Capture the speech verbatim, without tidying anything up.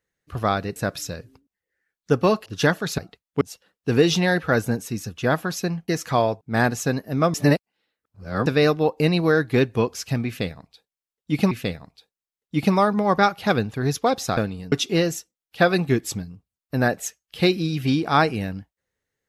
provide its episode. The book, The Jeffersonite, was the visionary presidencies of Jefferson, is called Madison and Madison. They're available anywhere good books can be found. You can be found. You can learn more about Kevin through his website, which is Kevin Gutzman, and that's K E V I N